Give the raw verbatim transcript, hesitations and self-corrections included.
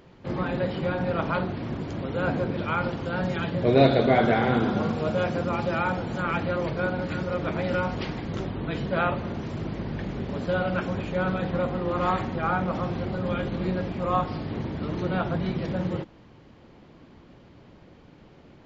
إلى الشام رحل وذاك في العام الثاني عشر وذاك بعد عام وذاك بعد عام اثنا عشر وكان من أمر بحيرة ما اشتهر وسار نحو الشام أشرف الوراء في عام خمسة وعشرين بشرى زوجنا خديجة